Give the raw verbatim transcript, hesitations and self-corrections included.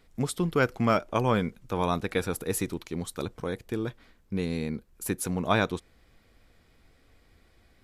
Musta tuntuu, että kun mä aloin tavallaan tekemään sellaista esitutkimusta tälle projektille, niin sitten se mun ajatus